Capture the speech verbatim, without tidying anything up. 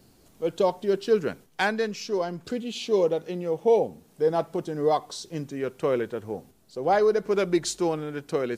Well, talk to your children and ensure, I'm pretty sure that in your home, they're not putting rocks into your toilet at home. So why would they put a big stone in the toilet